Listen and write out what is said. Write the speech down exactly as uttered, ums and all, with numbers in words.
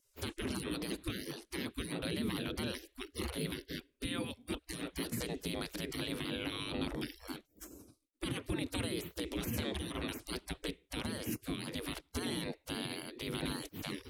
Parliamo di acqua alta quando il livello dell'acqua arriva a più ottanta centimetri di livello normale. Per alcuni turisti può sembrare un aspetto pittoresco e divertente di Venezia,